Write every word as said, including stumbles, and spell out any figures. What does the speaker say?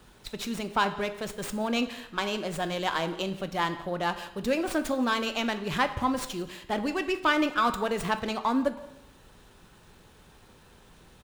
for choosing Five Breakfast this morning. My name is Zanele. I am in for Dan Corder. We're doing this until nine a.m. and we had promised you that we would be finding out what is happening on the